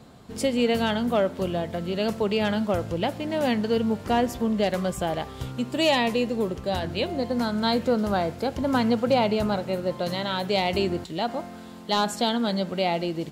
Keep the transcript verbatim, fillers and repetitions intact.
ഉച്ച ജീരകമാണെങ്കിൽ കുഴപ്പമില്ല കേട്ടോ, ജീരകപ്പൊടിയാണെങ്കിൽ കുഴപ്പമില്ല. പിന്നെ വേണ്ടത് ഒരു മുക്കാൽ സ്പൂൺ ഗരം മസാല, ഇത്രയും ആഡ് ചെയ്ത് കൊടുക്കുക ആദ്യം. എന്നിട്ട് നന്നായിട്ടൊന്ന് വഴറ്റുക. പിന്നെ മഞ്ഞൾപ്പൊടി ആഡ് ചെയ്യാൻ മറക്കരുത് കേട്ടോ, ഞാൻ ആദ്യം ആഡ് ചെയ്തിട്ടില്ല, അപ്പോൾ ലാസ്റ്റാണ് മഞ്ഞൾപ്പൊടി ആഡ് ചെയ്തിരിക്കുന്നത്.